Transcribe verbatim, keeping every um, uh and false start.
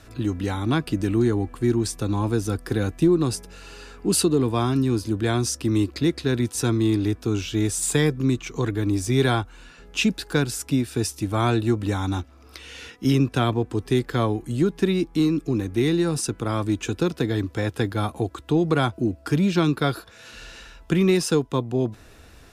Ljubljana, ki deluje v okviru ustanove za kreativnost, v sodelovanju z ljubljanskimi klekljaricami letos že sedmič organizira Čipkarski festival Ljubljana. In ta bo potekal jutri in v nedeljo, se pravi četrtega in petega oktobra v Križankah, prinesel pa bo